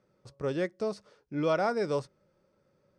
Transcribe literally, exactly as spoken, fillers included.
proyectos lo hará de dos